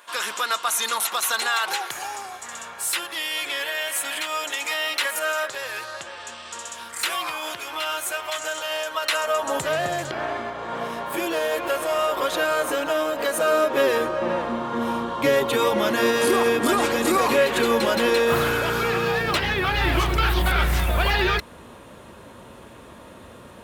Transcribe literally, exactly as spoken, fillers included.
Carripa na paz e não se passa nada. Se ninguém é sujo, ninguém quer saber. Sonho de massa, volta a matar ou morrer. Violetas ou roxas, eu não quero saber. Get your money, money, nigga, get your money.